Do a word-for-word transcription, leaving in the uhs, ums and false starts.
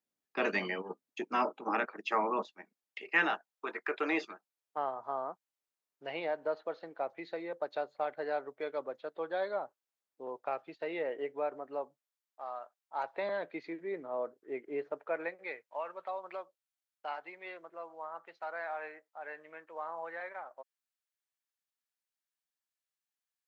कर देंगे वो, जितना तुम्हारा खर्चा होगा उसमें, ठीक है ना? कोई दिक्कत तो नहीं इसमें? हाँ, हाँ। नहीं यार दस परसेंट काफ़ी सही है, पचास साठ हज़ार रुपये का बचत हो जाएगा, तो काफ़ी सही है। एक बार मतलब अ, आते हैं किसी दिन और एक ये सब कर लेंगे। और बताओ मतलब शादी में मतलब वहाँ पे सारा अरे अरेंजमेंट वहाँ हो जाएगा?